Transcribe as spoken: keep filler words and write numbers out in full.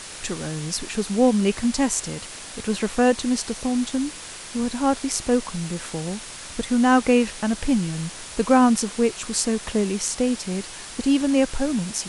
to Rose, which was warmly contested. It was referred to Mister Thornton, who had hardly spoken before, but who now gave an opinion, the grounds of which were so clearly stated that even the opponents